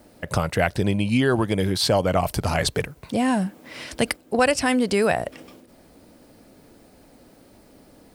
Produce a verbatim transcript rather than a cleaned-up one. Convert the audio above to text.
contract. And in a year, we're going to sell that off to the highest bidder. Yeah. Like, what a time to do it.